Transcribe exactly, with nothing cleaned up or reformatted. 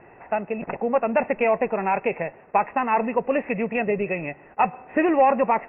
पाकिस्तान के लिए हुकूमत अंदर से केओटिक और अनार्किक है। पाकिस्तान आर्मी को पुलिस की ड्यूटियां दे दी गई हैं। अब सिविल वॉर जो पाकिस्तान